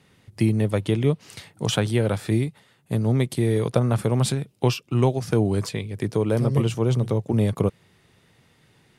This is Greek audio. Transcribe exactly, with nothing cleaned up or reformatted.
Την Ευαγγέλιο ως Αγία Γραφή εννοούμε και όταν αναφερόμαστε ως Λόγο Θεού, έτσι, γιατί το λέμε πολλές φορές να το ακούνε οι ακροατές.